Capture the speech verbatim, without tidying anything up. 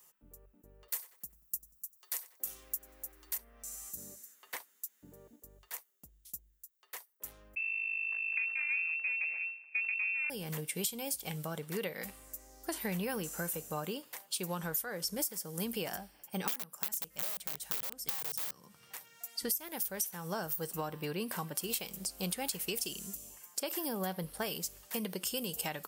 A nutritionist and bodybuilder. With her nearly perfect body, she won her first Missus Olympia and Arnold Classic amateur titles in Brazil. Susana first found love with bodybuilding competitions in twenty fifteen, taking eleventh place in the bikini category.